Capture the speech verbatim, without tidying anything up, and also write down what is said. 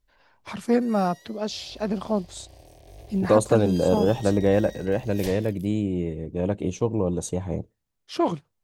حرفيا ما بتبقاش قادر خالص، ان انت حتى اصلا ال- الرحله الصوت. اللي جايه لك الرحله اللي جايه لك دي جايه لك ايه، شغل ولا سياحه يعني؟ شغل.